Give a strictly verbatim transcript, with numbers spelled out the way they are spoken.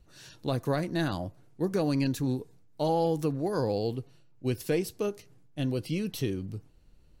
Like right now, we're going into all the world with Facebook and with YouTube